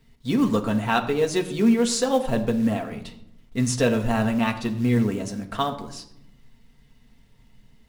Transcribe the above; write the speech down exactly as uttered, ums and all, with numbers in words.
You look unhappy as if you yourself had been married, instead of having acted merely as an accomplice.